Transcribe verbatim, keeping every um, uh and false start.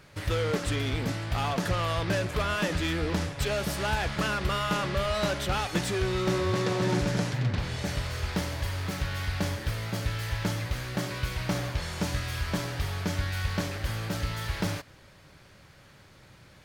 thirteen, I'll come and find you, just like my mama taught me to.